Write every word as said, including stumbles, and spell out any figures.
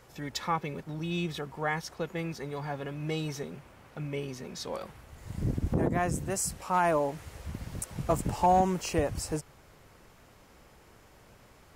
through topping with leaves or grass clippings, and you'll have an amazing, amazing soil. Now guys, this pile of palm chips has